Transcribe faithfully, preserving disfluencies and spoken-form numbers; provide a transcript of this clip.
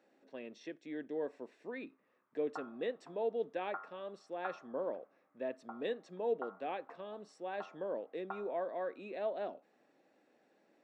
Plan shipped to your door for free. Go to mintmobile.com slash Merle. That's mintmobile.com slash Merle, M U R R E L L.